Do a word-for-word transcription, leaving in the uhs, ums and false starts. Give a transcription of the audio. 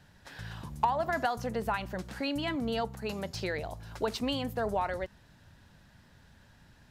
All of our belts are designed from premium neoprene material, which means they're water resistant.